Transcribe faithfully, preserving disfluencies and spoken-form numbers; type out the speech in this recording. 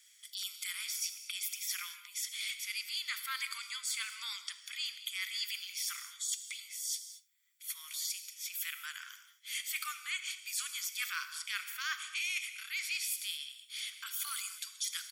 interessi che sti sropis. Se rivina a fare cognossi al monte prim che arrivin gli sruspis, forse si fermeranno. Secondo me bisogna schiavare, scarfare e resisti. A fuori in tuccia da